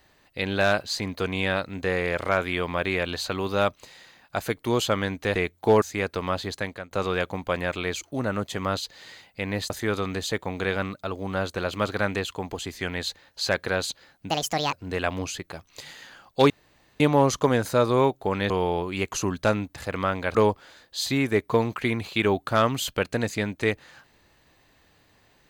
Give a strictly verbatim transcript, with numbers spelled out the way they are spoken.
en la sintonía de Radio María. Les saluda afectuosamente de Corcia Tomás y está encantado de acompañarles una noche más en este espacio donde se congregan algunas de las más grandes composiciones sacras de la historia de la música. Hoy hemos comenzado con el y exultante Germán García, See the Conquering Hero Comes, perteneciente